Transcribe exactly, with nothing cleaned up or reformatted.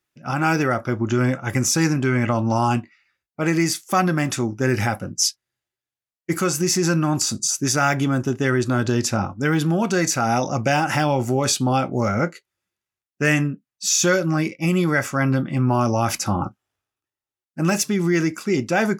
I know there are people doing it. I can see them doing it online, but it is fundamental that it happens because this is a nonsense, this argument that there is no detail. There is more detail about how a voice might work than certainly any referendum in my lifetime. And let's be really clear, David